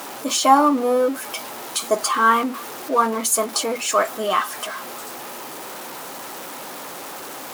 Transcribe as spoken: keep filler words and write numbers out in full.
The show moved to the Time Warner Center shortly after.